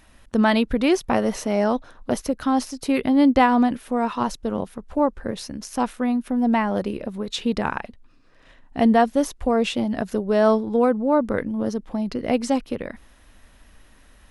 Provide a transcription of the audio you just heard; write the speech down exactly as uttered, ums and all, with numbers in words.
The money produced by the sale was to constitute an endowment for a hospital for poor persons suffering from the malady of which he died. And of this portion of the will Lord Warburton was appointed executor.